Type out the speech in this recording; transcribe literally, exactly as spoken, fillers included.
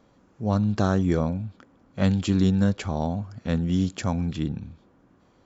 Wang Dayuan Angelina Choy and Wee Chong Jin